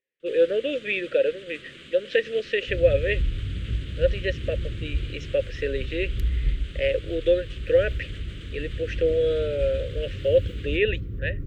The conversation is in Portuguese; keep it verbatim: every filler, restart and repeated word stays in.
Eu não duvido, cara, eu não duvido. Eu não sei se você chegou a ver, antes desse papo, de, esse papo se eleger, é, o Donald Trump, ele postou uma, uma foto dele, né?